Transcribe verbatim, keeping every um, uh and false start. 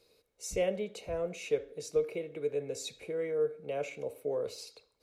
Sandy Township is located within the Superior National Forest.